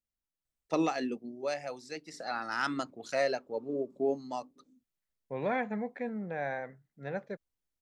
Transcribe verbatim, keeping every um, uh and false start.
تطلع اللي جواها، وازاي تسأل عن عمك وخالك وابوك وامك. والله احنا ممكن آه، نرتب